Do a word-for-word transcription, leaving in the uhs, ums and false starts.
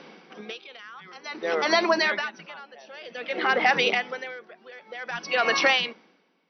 making out, and then and then when they're about to get on the train, they're getting hot and heavy, and when they were they're about to get on the train,